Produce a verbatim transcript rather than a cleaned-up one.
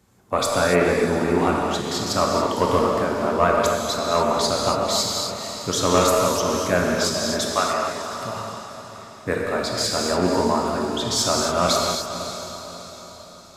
Vasta eilen juuri juhannukseksi saapunut kotona käymään laivastamassa Rauman satamassa, jossa lastaus oli käynnissä Espanjan matkaa. Verkaisissaan ja ulkomaanhajuisissaan ne lastat